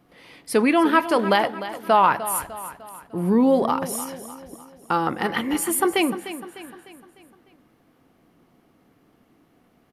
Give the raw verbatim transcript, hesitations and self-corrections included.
So we don't so have we don't to have let, to let thoughts, thoughts rule us. Um, and, and this is something...